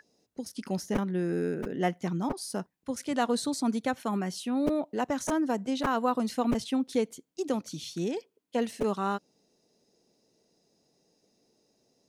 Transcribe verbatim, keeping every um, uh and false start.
Pour ce qui concerne le, l'alternance, pour ce qui est de la ressource handicap formation, la personne va déjà avoir une formation qui est identifiée, qu'elle fera